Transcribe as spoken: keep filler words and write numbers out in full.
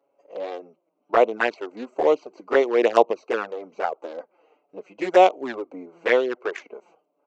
and write a nice review for us. It's a great way to help us get our names out there. And if you do that, we would be very appreciative.